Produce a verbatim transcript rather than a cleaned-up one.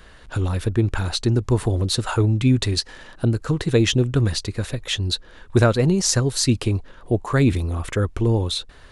Her life had been passed in the performance of home duties and the cultivation of domestic affections, without any self-seeking or craving after applause.